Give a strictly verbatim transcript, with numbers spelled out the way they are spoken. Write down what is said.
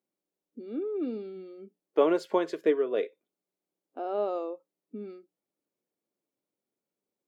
Hmm. Bonus points if they relate. Oh. Hmm.